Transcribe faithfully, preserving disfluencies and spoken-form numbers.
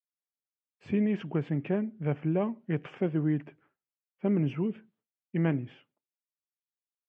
Sin iseggasen kan d afella, yeṭṭef tadwilt tamenzut iman-is.